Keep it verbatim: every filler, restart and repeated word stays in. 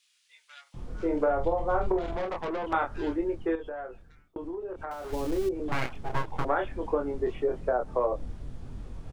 و واقعا به عنوان حالا مسئولینی که در صدور پروانه این محکمه کمک میکنیم به شرکت ها